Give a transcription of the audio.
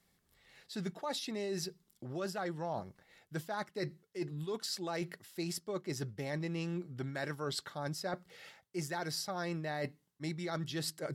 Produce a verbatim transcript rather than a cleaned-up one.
So the question is, was I wrong? The fact that it looks like Facebook is abandoning the metaverse concept, is that a sign that maybe I'm just uh,